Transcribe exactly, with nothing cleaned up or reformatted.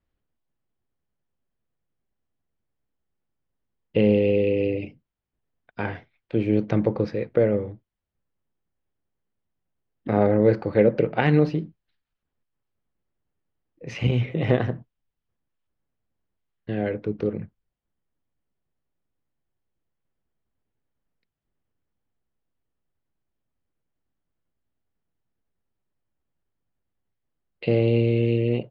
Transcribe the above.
Eh, ah, pues yo tampoco sé, pero a ver, voy a escoger otro. Ah, no, sí. Sí. A ver, tu turno. Eh,